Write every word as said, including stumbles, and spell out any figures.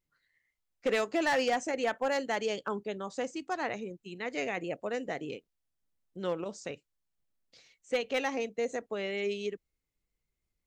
Creo que la vía sería por el Darién, aunque no sé si para Argentina llegaría por el Darién. No lo sé. Sé que la gente se puede ir